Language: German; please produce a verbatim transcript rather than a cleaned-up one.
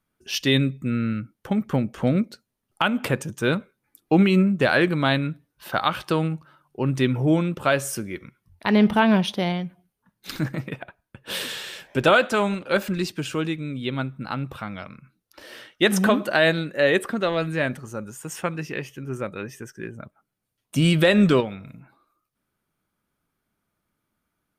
stehenden Punkt, Punkt, Punkt ankettete, um ihn der allgemeinen Verachtung und dem hohen Preis zu geben. An den Pranger stellen. Ja. Bedeutung, öffentlich beschuldigen, jemanden anprangern. Jetzt mhm. kommt ein, äh, jetzt kommt aber ein sehr interessantes. Das fand ich echt interessant, als ich das gelesen habe. Die Wendung.